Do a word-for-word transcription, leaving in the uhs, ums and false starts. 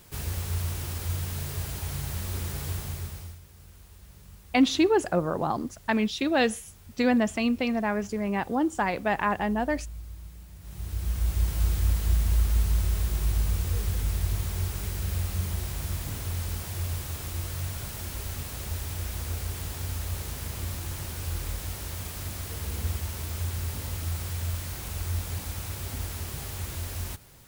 And she was overwhelmed. I mean, she was doing the same thing that I was doing at one site, but at another.